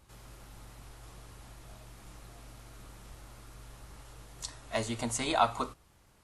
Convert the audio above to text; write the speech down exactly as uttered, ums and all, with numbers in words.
As you can see, I put